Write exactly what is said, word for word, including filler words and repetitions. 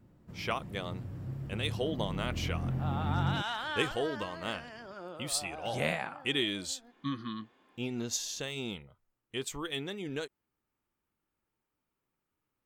Shotgun. And they hold on that shot. They hold on that. You see it all. Yeah. It is mm-hmm. insane. It's re- and then you know